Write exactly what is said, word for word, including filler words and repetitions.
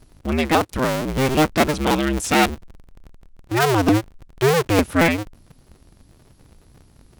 When they got through, he looked at his mother and said, "Now, Mother, do not be afraid.